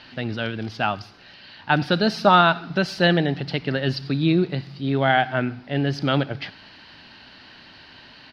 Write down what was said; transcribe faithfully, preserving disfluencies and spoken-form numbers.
things over themselves. Um, so this uh, this sermon in particular is for you if you are um, in this moment of